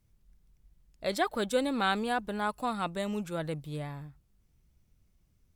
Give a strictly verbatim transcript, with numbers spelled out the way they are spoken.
Agya Kwadwo ne Maame Abena akɔ ahaban mu dwoɔda biara.